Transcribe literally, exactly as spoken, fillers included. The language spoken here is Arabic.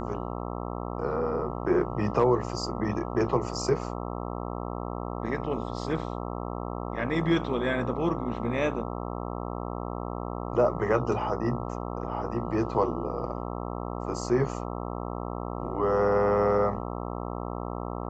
آه، ب- بيطول في الص- بي- بيطول في الصيف. بيطول في الصيف؟ يعني ايه بيطول؟ يعني ده برج مش بني ادم. لا بجد، الحديد الحديد بيطول آه، في الصيف. و